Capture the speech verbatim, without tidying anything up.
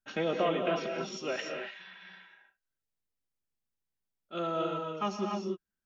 很有道理，但是不是哎。呃，它是